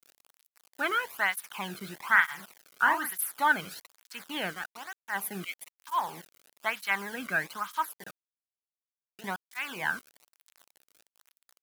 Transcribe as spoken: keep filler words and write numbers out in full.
When I first came to Japan, I was astonished to hear that when a person gets a cold, they generally go to a hospital. In Australia,